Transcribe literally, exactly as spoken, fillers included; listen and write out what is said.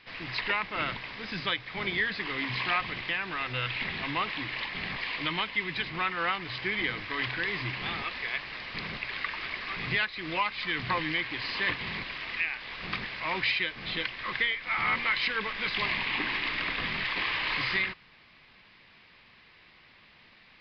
You'd strap a, this is like twenty years ago, you'd strap a camera on a, a monkey, and the monkey would just run around the studio going crazy. Oh, okay. If you actually watched it, it would probably make you sick. Yeah. Oh, shit, shit. Okay, uh, I'm not sure about this one. It's the same.